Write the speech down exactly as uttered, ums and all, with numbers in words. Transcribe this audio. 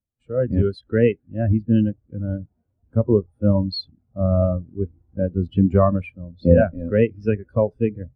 Sure, I do. Yeah. It's great. Yeah, he's been in a, in a couple of films uh, with uh, those Jim Jarmusch films. Yeah, yeah, yeah. Great. He's like a cult figure.